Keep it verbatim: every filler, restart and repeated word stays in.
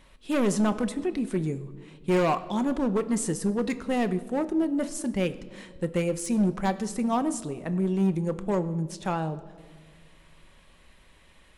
Here is an opportunity for you. Here are honorable witnesses who will declare before the Magnificent Eight that they have seen you practicing honestly and relieving a poor woman's child.